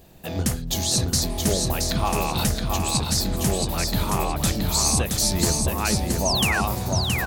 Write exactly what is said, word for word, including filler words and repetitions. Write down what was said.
I'm too sexy for my car, too sexy for my car, too sexy for my car.